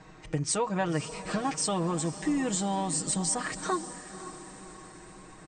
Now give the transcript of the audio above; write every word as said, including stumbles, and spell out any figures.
Je bent zo geweldig glad, zo, zo puur, zo, zo zacht. Oh.